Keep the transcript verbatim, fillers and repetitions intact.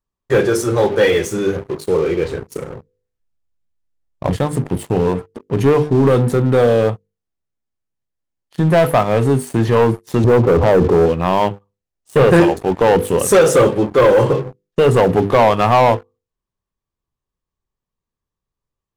这个就是后备也是很不错的一个选择，好像是不错。我觉得湖人真的现在反而是持球持球给太多，然后射手不够准，射手不够，射手不够，然后